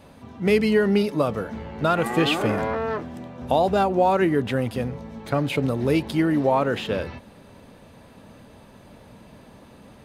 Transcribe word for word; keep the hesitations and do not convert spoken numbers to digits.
Maybe you're a meat lover, not a fish fan. All that water you're drinking comes from the Lake Erie watershed.